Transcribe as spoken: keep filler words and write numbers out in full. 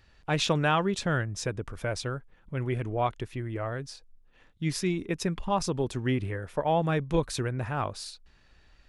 "I shall now return," said the professor, when we had walked a few yards. "You see, it's impossible to read here, for all my books are in the house."